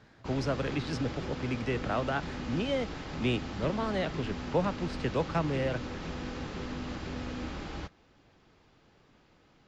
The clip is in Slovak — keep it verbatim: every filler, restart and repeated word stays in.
Uzavreli, že sme pochopili, kde je pravda. Nie, my normálne akože Boha puste do kamier,